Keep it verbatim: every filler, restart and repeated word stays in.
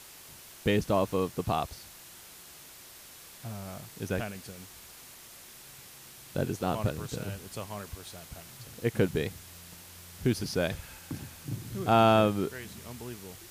based off of the Pops? Uh, is that Pennington. That is not Pennington. It's one hundred percent Pennington. It could be. Who's to say? Um, crazy. Unbelievable.